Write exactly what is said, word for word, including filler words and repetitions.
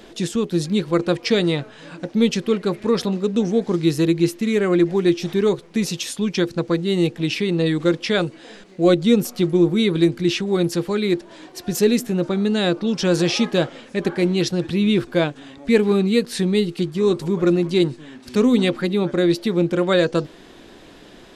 пятьсот из них вартовчане. Отмечу, только в прошлом году в округе зарегистрировали более четырёх тысяч случаев нападения клещей на югорчан. У одиннадцати был выявлен клещевой энцефалит. Специалисты напоминают, лучшая защита – это, конечно, прививка. Первую инъекцию медики делают в выбранный день. Вторую необходимо провести в интервале от